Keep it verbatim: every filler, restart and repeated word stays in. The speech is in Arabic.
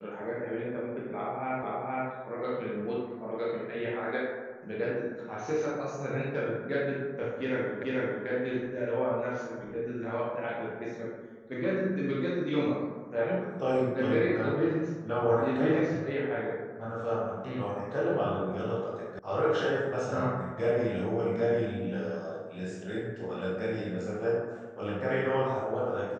الحاجات اللي انت ممكن تلعبها تلعبها تخرجك من المود، تخرجك من اي حاجه، بجد تحسسك اصلا ان انت بتجدد تفكيرك، بتجيرك، بتجدد الهواء لنفسك، بتجدد الهواء بتاعك اللي في جسمك، بتجدد بتجدد يومك. فاهم؟ طيب ده طيب فيري ده لو بيزكس، لو دي هنتكلم، البيزكس في اي حاجه. ما انا فاهمك، طب مم. لو هنتكلم على الرياضه بتاعت الجري، حضرتك شايف مثلا اه. الجري اللي هو الجري ال- السبرنت، ولا الجري المسافات، ولا الجري اللي هو الحافات،